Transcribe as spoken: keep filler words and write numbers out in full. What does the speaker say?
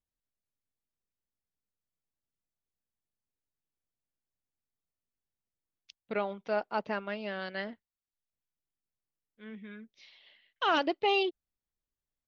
Pronta até amanhã, né? Uhum. Ah, depende.